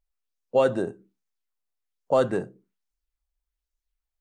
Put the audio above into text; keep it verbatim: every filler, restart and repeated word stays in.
قد قد